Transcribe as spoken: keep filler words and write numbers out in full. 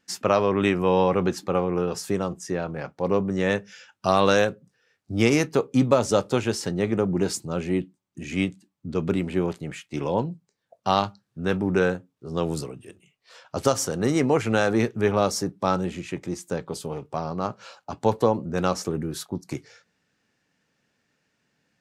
spravodlivo, robiť spravodlivo s financiami a podobně, ale nie je to iba za to, že se někdo bude snažit žít dobrým životním štýlom a nebude znovu zrodený. A zase není možné vyhlásit Pána Ježíše Krista jako svého pána a potom nenásledují skutky.